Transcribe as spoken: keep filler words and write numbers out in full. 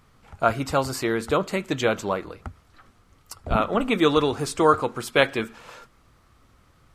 uh, he tells us here is don't take the judge lightly. Uh, I want to give you a little historical perspective.